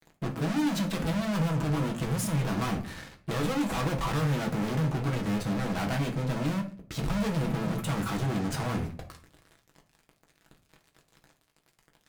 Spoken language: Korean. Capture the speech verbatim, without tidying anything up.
본인이 직접 변명을 한 부분이 있긴 했습니다만 여전히 과거 발언이라든가 이런 부분에 대해서는 야당이 굉장히 비판적인 입장을 가지고 있는 상황입니다.